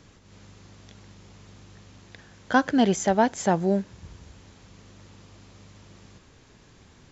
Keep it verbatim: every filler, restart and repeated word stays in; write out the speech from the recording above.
как нарисовать сову